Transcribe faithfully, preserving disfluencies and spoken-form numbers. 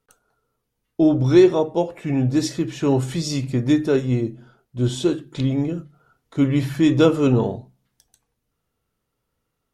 Aubrey rapporte une description physique détaillée de Suckling que lui fait Davenant.